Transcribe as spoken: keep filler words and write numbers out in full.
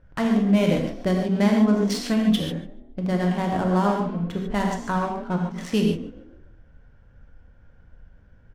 I admitted that the man was a stranger and that I had allowed him to pass out of the city.